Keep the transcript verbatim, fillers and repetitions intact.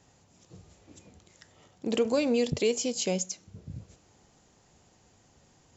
другой мир третья часть